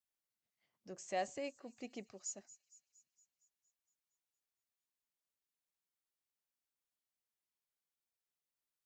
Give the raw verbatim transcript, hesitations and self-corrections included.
Donc c'est assez compliqué pour ça.